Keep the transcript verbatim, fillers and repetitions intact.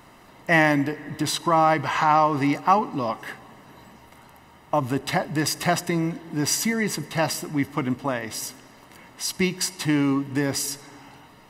and describe how the outlook of the te this testing, this series of tests that we've put in place speaks to this